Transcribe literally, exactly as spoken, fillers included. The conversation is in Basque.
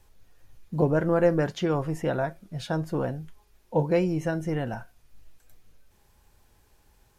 Gobernuaren bertsio ofizialak esan zuen hogei izan zirela.